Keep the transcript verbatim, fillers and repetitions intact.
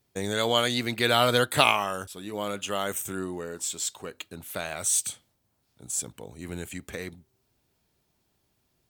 And they don't want to even get out of their car. So you want to drive through where it's just quick and fast and simple, even if you pay